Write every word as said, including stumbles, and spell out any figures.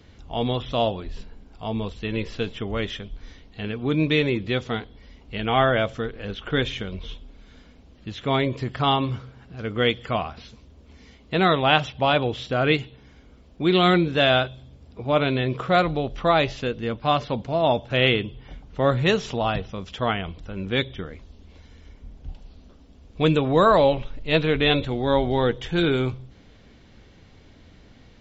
almost always, almost any situation. And it wouldn't be any different in our effort as Christians. It's going to come at a great cost. In our last Bible study, we learned that what an incredible price that the Apostle Paul paid for his life of triumph and victory. When the world entered into World War Two,